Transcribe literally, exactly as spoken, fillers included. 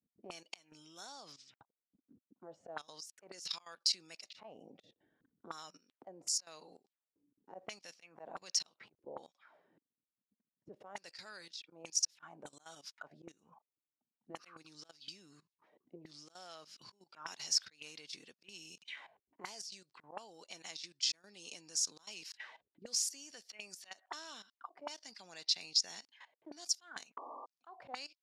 and and love ourselves, it is hard to make a change. Um, and so I think the thing that I would tell people, to find the courage means to find the love of you. And I think when you love you, and you love who God has created you to be, as you grow and as you journey in this life, you'll see the things that, ah, okay, I think I want to change that. And that's fine. Okay,